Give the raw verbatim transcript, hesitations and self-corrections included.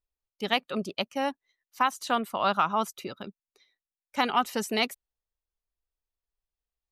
direkt um die Ecke, fast schon vor eurer Haustüre. Kein Ort für Snacks,